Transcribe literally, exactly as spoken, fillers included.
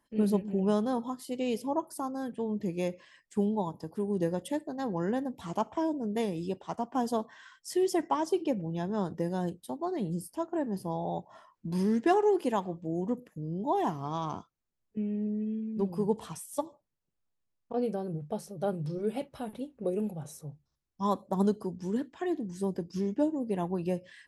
그래서 응응응. 보면은 확실히 설악산은 좀 되게 좋은 것 같아. 그리고 내가 최근에 원래는 바다파였는데 이게 바다파에서 슬슬 빠진 게 뭐냐면 내가 저번에 인스타그램에서 물벼룩이라고 뭐를 본 거야. 너 그거 음. 봤어? 아니, 나는 못 봤어. 난 물 해파리? 뭐 이런 거 봤어. 아, 나는 그 물 해파리도 무서운데 물벼룩이라고 이게